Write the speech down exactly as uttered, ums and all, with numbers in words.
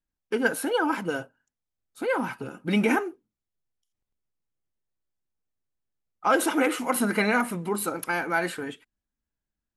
ايه ده؟ ثانية واحدة، ثانية واحدة، بلينجهام. اه صح، ما لعبش في ارسنال، كان يلعب في البورصة، آه، معلش معلش.